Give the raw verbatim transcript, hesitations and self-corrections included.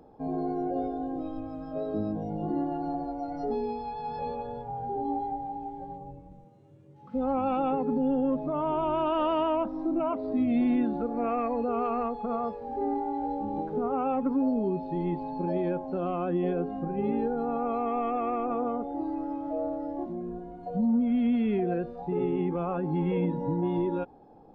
Как busas izraudatas, kad busis priecājies prieks. Mīlestība izmīlē.